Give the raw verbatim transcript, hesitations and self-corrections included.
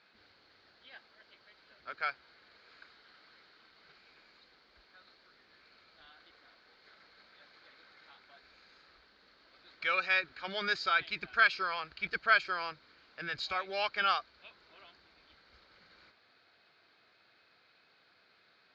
Yeah, we're going to take pictures of it. Okay. Go ahead, come on this side, keep the pressure on, keep the pressure on, and then start walking up.